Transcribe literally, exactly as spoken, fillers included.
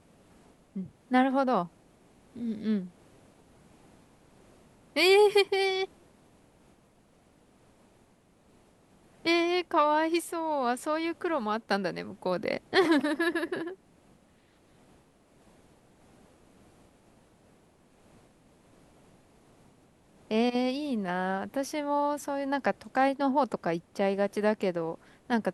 うん、なるほど。うんうん。ええー、えー、かわいそう。あ、そういう苦労もあったんだね、向こうで。えー、いいな。私もそういうなんか都会の方とか行っちゃいがちだけど、なんか